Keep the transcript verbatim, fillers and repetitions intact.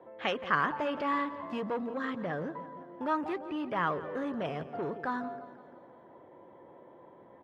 Hãy thả tay ra như bông hoa nở, ngon giấc đi đào ơi mẹ của con.